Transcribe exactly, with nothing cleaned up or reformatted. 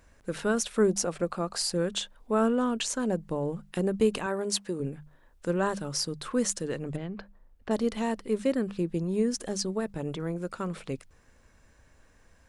The first fruits of Lecoq's search were a large salad bowl and a big iron spoon, the latter so twisted and bent that it had evidently been used as a weapon during the conflict.